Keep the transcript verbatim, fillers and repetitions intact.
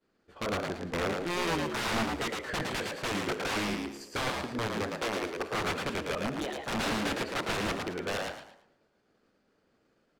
Um, it could just say that they started moving forward before they should have done, yeah. And then they just have to give it there.